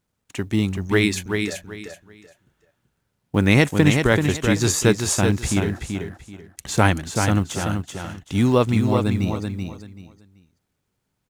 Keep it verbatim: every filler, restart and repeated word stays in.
after being after raised, being raised, raised, raised. When they had finished had breakfast, finished Jesus said to Simon Peter, Peter, Simon, son of John, son of John, do you love me, more, love than me more than these?